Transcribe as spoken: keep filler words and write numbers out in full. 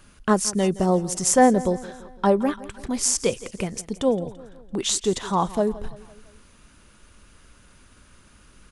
As no bell was discernible, I rapped with my stick against the door, which stood half open.